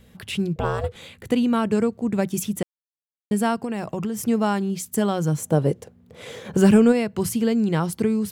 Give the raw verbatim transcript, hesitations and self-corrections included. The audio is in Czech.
akční plán, který má do roku dva tisíce nezákonné odlesňování zcela zastavit. Zahrnuje posílení nástrojů